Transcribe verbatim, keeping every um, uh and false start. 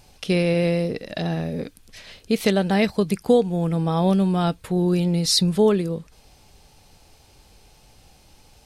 και ε, ήθελα να έχω δικό μου όνομα, όνομα που είναι συμβόλαιο.